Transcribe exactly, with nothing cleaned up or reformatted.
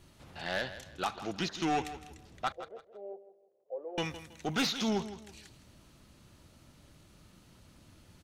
Hä? Lack, wo bist du? Lack, wo bist du? Hallo? Wo bist du?